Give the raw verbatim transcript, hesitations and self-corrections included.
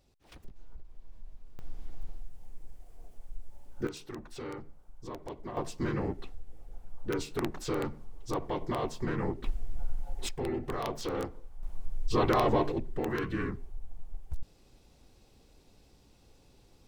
Destrukce za patnáct minut. Destrukce za patnáct minut. Spolupráce. Zadávat odpovědi.